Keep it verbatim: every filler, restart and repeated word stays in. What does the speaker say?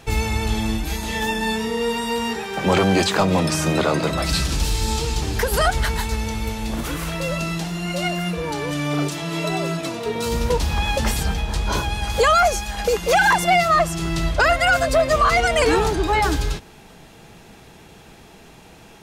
Umarım geç kalmamışsındır aldırmak için. Kızım! Kızım! Yavaş! Yavaş be yavaş! Öldür onu çocuğum, hayvan herif! Ne oldu bayan?